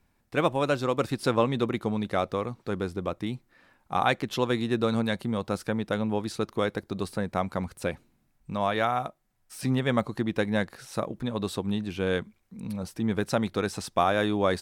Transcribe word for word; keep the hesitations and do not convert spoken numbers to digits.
Treba povedať, že Robert Fico je veľmi dobrý komunikátor, to je bez debaty. A aj keď človek ide do ňoho nejakými otázkami, tak on vo výsledku aj tak to dostane tam, kam chce. No a ja si neviem ako keby tak nejak sa úplne odosobniť, že s tými vecami, ktoré sa spájajú aj